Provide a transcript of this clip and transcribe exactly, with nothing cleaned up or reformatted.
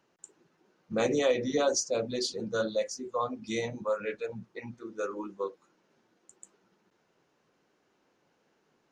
Many ideas established in the Lexicon game were written into the rulebook.